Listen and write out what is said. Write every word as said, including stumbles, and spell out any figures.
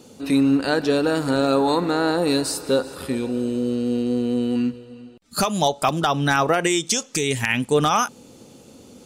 Không một cộng đồng nào ra đi trước kỳ hạn của nó.